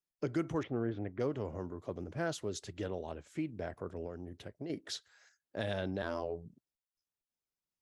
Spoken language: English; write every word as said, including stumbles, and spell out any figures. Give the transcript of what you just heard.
a good portion of the reason to go to a homebrew club in the past was to get a lot of feedback or to learn new techniques. And now